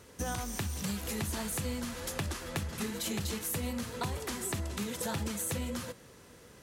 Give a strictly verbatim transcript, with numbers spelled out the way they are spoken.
Ne güzelsin, gül çiçeksin, ay kız bir tanesin.